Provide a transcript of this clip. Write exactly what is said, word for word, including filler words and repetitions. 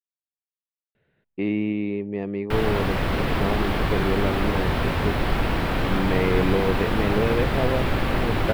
y mi amigo desafortunadamente perdió la vida, entonces me lo, de- me lo he dejado así como está.